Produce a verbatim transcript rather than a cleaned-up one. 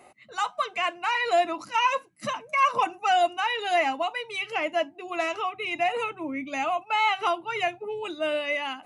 รับประกันได้เลยหนูกล้า ค กล้าคอนเฟิร์มได้เลยอะว่า ไม่มีใครจะดูแลเขาดีได้เท่าหนูอีกแล้วอะ แม่เขาก็ยังพูดเลยอะ